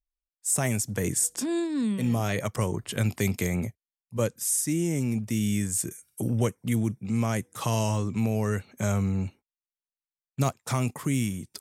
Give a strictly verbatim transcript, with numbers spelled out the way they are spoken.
science-based mm. in my approach and thinking. But seeing these, what you would might call more, um, not concrete